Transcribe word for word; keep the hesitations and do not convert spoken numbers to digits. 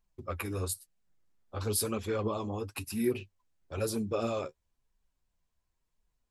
يبقى كده يا اسطى، اخر سنه فيها بقى مواد كتير، فلازم بقى